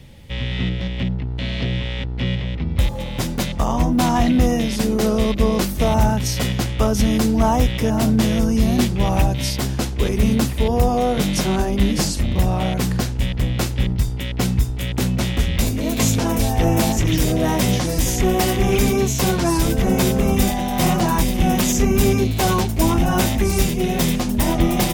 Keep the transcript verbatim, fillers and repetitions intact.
All my miserable thoughts buzzing like a million watts, waiting for a tiny spark. It's like there's electricity surrounding me, and I can't see, don't wanna be here anymore.